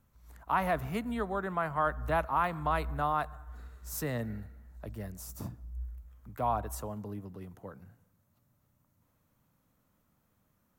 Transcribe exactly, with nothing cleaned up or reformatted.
I have hidden your word in my heart that I might not sin against God. It's so unbelievably important.